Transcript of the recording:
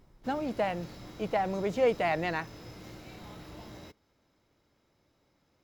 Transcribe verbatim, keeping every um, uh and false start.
แล้วอีแจนอีแจนมึงไปเชื่ออีแจนเนี่ยนะ